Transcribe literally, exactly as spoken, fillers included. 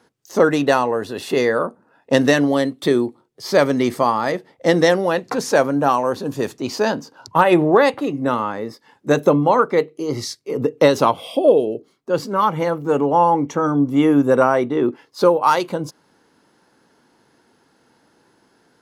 thirty dollars a share, and then went to seventy-five, and then went to seven dollars and fifty cents. I recognize that the market is, as a whole, does not have the long-term view that I do. So I can